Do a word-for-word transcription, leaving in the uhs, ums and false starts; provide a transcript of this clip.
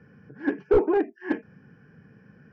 ทำไม